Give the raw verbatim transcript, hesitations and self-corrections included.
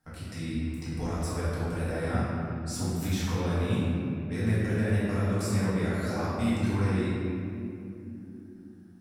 takí tí tí poradcovia toho predaja sú vyškolení. V jednej predajni paradoxne robia chlapi, v druhej